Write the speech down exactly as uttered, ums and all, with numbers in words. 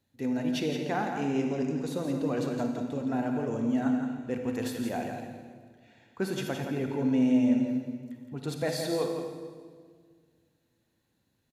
di una ricerca e in questo momento vuole soltanto tornare a Bologna per poter studiare. Questo ci fa capire come molto spesso